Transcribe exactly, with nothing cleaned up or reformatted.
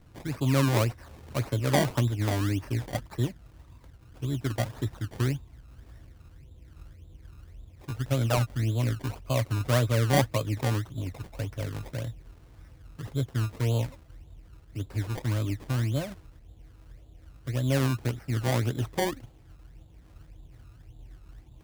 This will memorise, like I said, they're one hundred nine metres up to. So we did about fifty-two. If you're coming back and you want to just park and drive over, but you don't need to take over there. Just looking for the position where we turn there. We get no input to your drive at this point.